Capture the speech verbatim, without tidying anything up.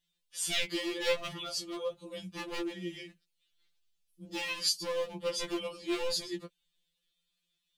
Seguiremos relacionado con el tema de, de esto, parece que los dioses y